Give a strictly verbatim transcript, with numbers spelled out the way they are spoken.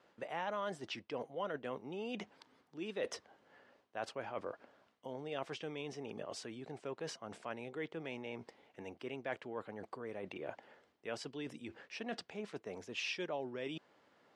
The add-ons that you don't want or don't need, leave it. That's why Hover only offers domains and emails, so you can focus on finding a great domain name and then getting back to work on your great idea. They also believe that you shouldn't have to pay for things that should already